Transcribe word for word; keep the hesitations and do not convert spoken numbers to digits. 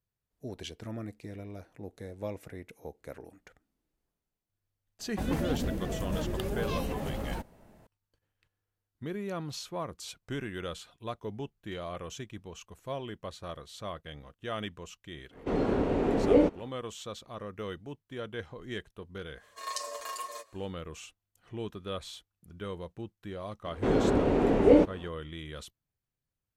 Uutiset romanikielellä lukee Walfrid Åkerlund. Miriam Schwartz pyrjydas lako buttiaaro sikiposko fallipasar saakengot jaaniposkiiri. Plomerussas aro doi buttia deho iekto bere. Plomerus hluutadas dova buttia aka hyöstä kajoi liias